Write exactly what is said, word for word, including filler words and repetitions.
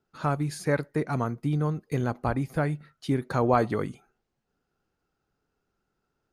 havis certe amantinon en la parizaj ĉirkaŭaĵoj.